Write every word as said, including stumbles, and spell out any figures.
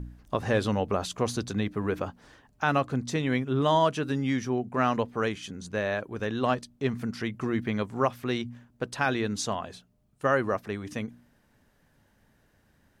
of Kherson Oblast across the Dnieper River and are continuing larger than usual ground operations there with a light infantry grouping of roughly battalion size. Very roughly, we think.